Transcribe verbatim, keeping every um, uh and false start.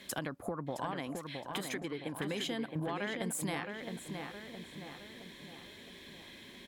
under portable under awnings, portable distributed awnings, information, distributed water, information, and snacks.